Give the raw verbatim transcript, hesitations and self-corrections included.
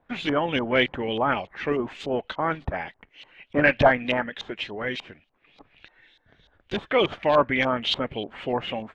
This is the only way to allow true full contact in a dynamic situation. This goes far beyond simple force on